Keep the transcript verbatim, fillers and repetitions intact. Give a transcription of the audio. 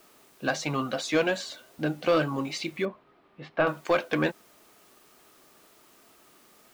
Las inundaciones dentro del municipio están fuertemente